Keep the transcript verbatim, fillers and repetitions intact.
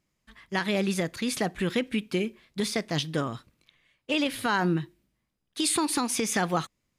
la réalisatrice la plus réputée de cet âge d'or. Et les femmes qui sont censées savoir